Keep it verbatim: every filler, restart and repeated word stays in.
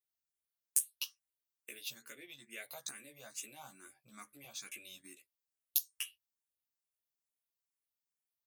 Ebicweka bibiri bya kataano ebya kinaana ni makumi ashatu n'ibiri.